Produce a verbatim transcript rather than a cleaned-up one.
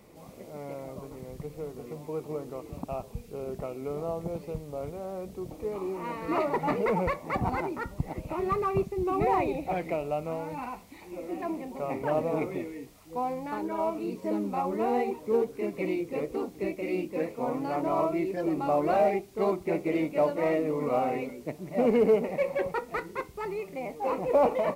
그래서 전부가 그러니까 아 갈라나오면 말해 두께리 갈라나오면 뭐야? 아 갈라나오 갈라나오 con na nó đi sân bầu lơi chút chơi kiri chơi chút chơi kiri chơi con na nó đi sân bầu lơi chút chơi kiri chơi kêu lời